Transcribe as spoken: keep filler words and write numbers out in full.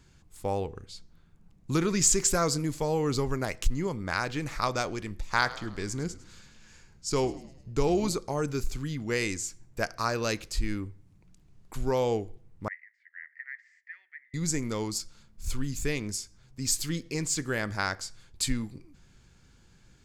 followers. Literally six thousand new followers overnight. Can you imagine how that would impact your business? So those are the three ways that I like to grow my Instagram. And I've still been using those three things, these three Instagram hacks to